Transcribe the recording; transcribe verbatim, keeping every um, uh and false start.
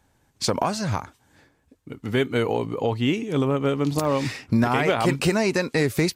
som også har. Hvem? Orgie, eller hvad, hvem snakker du om? Nej, kende, kender I den uh, Facebook